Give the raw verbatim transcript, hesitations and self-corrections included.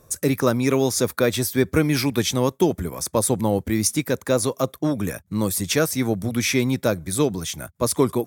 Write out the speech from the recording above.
рекламировался в качестве промежуточного топлива, способного привести к отказу от угля, но сейчас его будущее не так безоблачно, поскольку